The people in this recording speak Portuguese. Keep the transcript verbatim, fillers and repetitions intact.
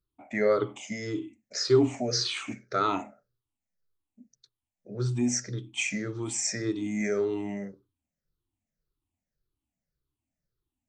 Pior que, se eu fosse chutar, os descritivos seriam